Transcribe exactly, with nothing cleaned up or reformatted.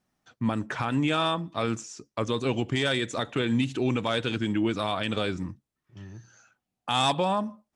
Man kann ja als, also als Europäer jetzt aktuell nicht ohne weiteres in die U S A einreisen. Mhm. Aber